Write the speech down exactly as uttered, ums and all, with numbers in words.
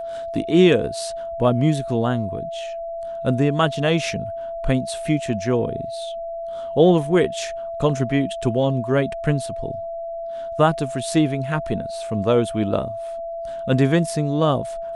the ears by musical language, and the imagination paints future joys, all of which contribute to one great principle, that of receiving happiness from those we love, and evincing love